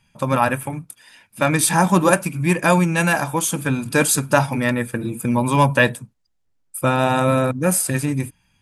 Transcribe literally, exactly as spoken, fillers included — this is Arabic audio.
طبعا عارفهم. فمش هاخد وقت كبير قوي ان انا اخش في الترس بتاعهم، يعني في ال- في المنظومه بتاعتهم. فبس يا سيدي.